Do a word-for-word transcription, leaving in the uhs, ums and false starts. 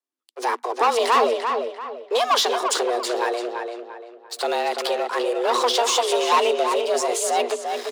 ואפרופו ויראלי, מי אמר שאנחנו צריכים להיות ויראליים? זאת אומרת, כאילו, אני לא חושב שוויראלי בווידאו זה הישג